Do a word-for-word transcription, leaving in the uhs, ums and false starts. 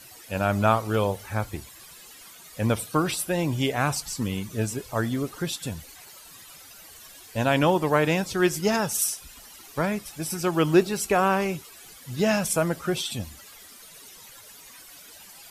and I'm not real happy. And the first thing he asks me is, are you a Christian? And I know the right answer is yes, right? This is a religious guy. Yes, I'm a Christian.